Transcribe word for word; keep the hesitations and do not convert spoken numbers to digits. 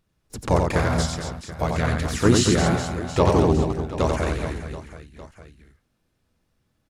The podcast by going to three c r dot org dot a u.